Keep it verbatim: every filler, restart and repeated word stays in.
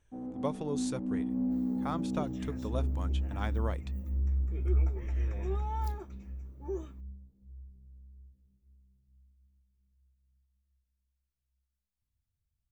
The buffaloes separated. Comstock took the left bunch and I the right.